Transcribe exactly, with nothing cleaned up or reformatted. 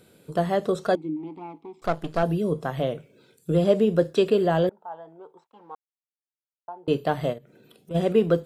होता है तो उसका जिम्मेदार तो उसका पिता भी होता है। वह भी बच्चे के लालन पालन में उसके माँ देता है। वह भी